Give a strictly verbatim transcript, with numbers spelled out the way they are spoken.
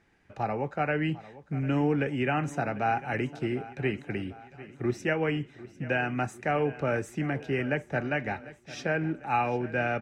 لپاره وکاروي نو له ایران سره به اړیکې پرې کړي. روسیه وایي د مسکو په سیمه کې لږ تر لږه شل او د